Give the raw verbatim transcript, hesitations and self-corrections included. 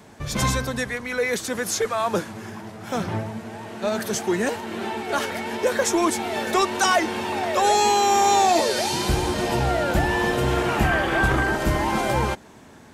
Szczerze to nie wiem, ile jeszcze wytrzymam. A, a ktoś płynie? Tak, jakaś łódź! Tutaj! Tu!